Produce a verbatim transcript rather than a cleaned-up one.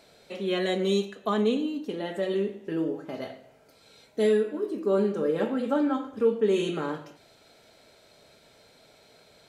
Jelenik a négy levelű lóhere. De ő úgy gondolja, hogy vannak problémák.